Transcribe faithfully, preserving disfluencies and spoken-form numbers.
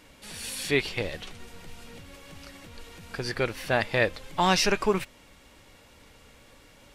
thick head. Because he's got a fat head. Oh, I should have called him